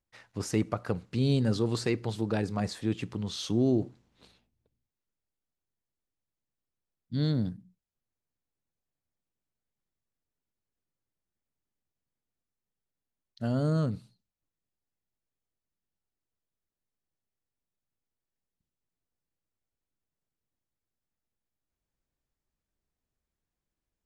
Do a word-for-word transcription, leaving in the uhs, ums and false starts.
Você ir pra Campinas ou você ir pra uns lugares mais frios, tipo no sul. Hum, ah,